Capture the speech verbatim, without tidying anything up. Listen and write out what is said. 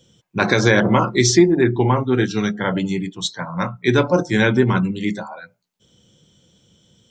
La caserma è sede del Comando Regione Carabinieri Toscana ed appartiene al demanio militare.